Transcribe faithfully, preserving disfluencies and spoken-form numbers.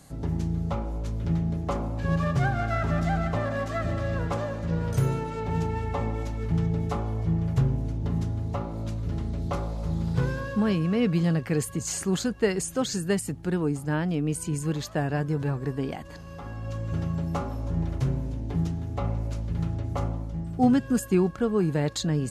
Moje ime je Biljana Krstić. Slušate sto šezdeset prvo izdanje emisije Izvorišta Radio Beograda jedan. Umetnost je upravo i večna